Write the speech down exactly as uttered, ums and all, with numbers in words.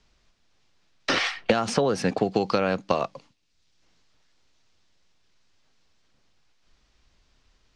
いや、そうですね、高校からやっぱ